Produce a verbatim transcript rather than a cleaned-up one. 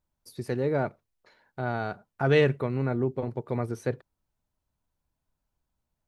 si se llega a, a ver con una lupa un poco más de cerca